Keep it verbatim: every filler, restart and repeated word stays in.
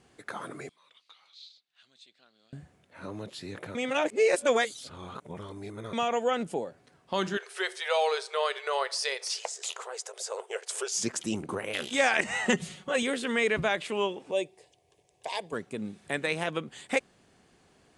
Economy. How much economy what? How much the economy? Yes, the way. What I'm model run for? one hundred fifty dollars and ninety-nine cents. Jesus Christ, I'm selling yours for sixteen grand. Yeah. Well, yours are made of actual, like, fabric, and, and they have them. Hey.